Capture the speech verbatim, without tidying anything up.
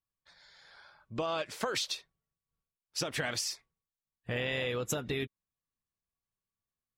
But first, what's up, Travis? Hey, what's up, dude?